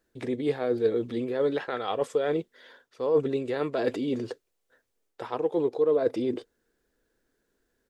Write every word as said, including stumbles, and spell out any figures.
يجري بيها زي بلينجهام اللي احنا نعرفه يعني. فهو بلينجهام بقى تقيل، تحركه بالكرة بقى تقيل.